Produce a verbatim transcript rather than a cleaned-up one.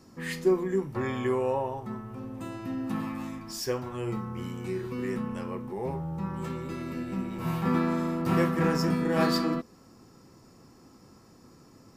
что влюблен, со мной в мир предновогодний, как разукрасил